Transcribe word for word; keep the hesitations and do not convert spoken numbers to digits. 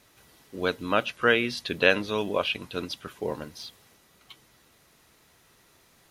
With much praise to Denzel Washington's performance.